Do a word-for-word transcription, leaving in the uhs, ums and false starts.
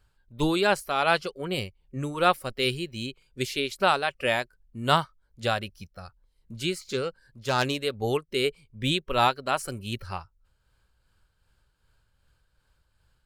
दो ज्हार सतारां च, उ'नें नूरा फतेही दी विशेशता आह्‌ला ट्रैक ‘नाह’ जारी कीता, जिस च जानी दे बोल ते बी प्राक दा संगीत हा।